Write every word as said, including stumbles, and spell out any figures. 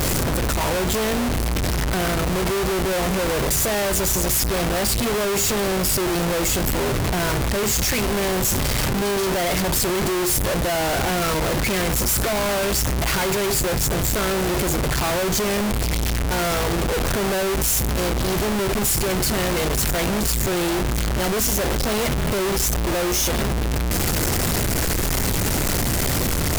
the collagen. Um, we do read on here what it says. This is a skin rescue lotion, soothing lotion for um, post-treatments, meaning that it helps to reduce the, the um, appearance of scars. It hydrates, lifts, and firm because of the collagen. Um, it promotes an even-looking skin tone, and it's fragrance-free. Now, this is a plant-based lotion.